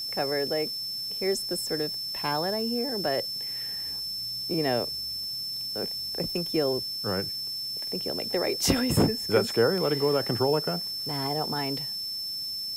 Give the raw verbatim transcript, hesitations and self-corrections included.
covered. Like, here's the sort of palette I hear, but, you know, I think you'll right. I think you'll make the right choices. Is that scary, letting go of that control like that? Nah, I don't mind.